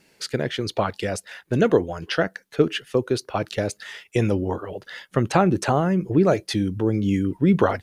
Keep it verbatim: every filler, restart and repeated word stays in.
Connections podcast, the number one track coach focused podcast in the world. From time to time, we like to bring you rebroadcasts